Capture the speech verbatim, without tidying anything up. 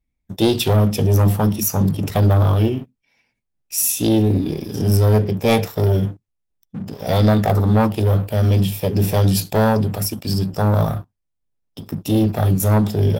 Et tu vois, tu as des enfants qui sont, qui traînent dans la rue. S'ils auraient peut-être euh, un encadrement qui leur permet de faire, de faire du sport, de passer plus de temps à écouter, par exemple,